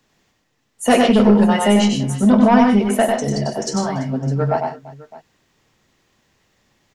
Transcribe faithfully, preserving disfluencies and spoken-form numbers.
Secular organisations were not widely accepted at the time when the rebellion